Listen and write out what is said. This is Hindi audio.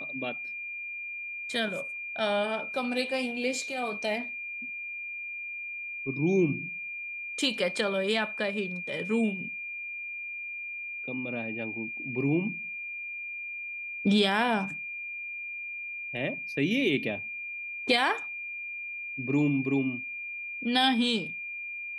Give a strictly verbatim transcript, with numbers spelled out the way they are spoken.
बात। चलो। अ, कमरे का इंग्लिश क्या होता है? रूम। ठीक है, चलो ये आपका हिंट है, रूम। कमरा है जहाँ ब्रूम या है। सही है ये क्या? क्या? Broom broom. नहीं।